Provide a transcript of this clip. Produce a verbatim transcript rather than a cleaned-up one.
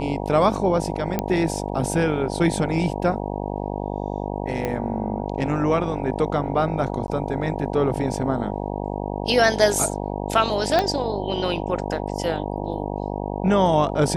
Mi trabajo básicamente es hacer, soy sonidista eh, en un lugar donde tocan bandas constantemente todos los fines de semana. ¿Y bandas ah, famosas o no importa que sean como...? No, o sea,